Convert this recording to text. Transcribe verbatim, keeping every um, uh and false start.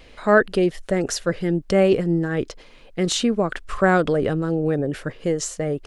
heart gave thanks for him day and night, and she walked proudly among women for his sake.